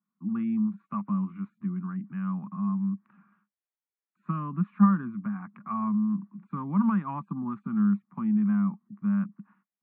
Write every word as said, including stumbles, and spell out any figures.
lame stuff I was just doing right now. Um, so this chart is back. Um, so one of my awesome listeners pointed out that